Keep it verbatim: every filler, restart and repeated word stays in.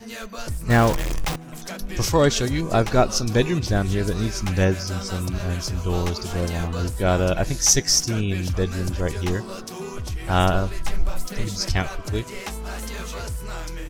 Now, before I show you, I've got some bedrooms down here that need some beds and some and some doors to go along. We've got, uh, I think, sixteen bedrooms right here. Uh, let me just count quickly.